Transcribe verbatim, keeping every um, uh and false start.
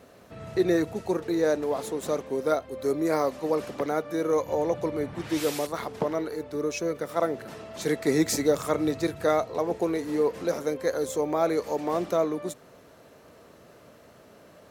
inay ku kordhiyaan wax soo saarkooda gudoomiyaha gobolka Banaadir oo la kulmay guddiga madaxa banaan ee doorashooyinka qaranka shirka higsiga qarni jirka laba kun iyo lixdan ee Soomaaliya oo maanta lagu